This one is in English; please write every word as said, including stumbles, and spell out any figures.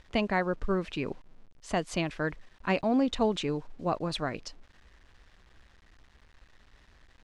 think I reproved you," said Sandford. "I only told you what was right."